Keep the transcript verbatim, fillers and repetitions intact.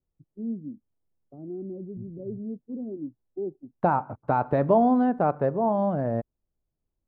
quinze, tá na média de dez mil por ano. Pouco. Tá, tá até bom, né? Tá até bom. É.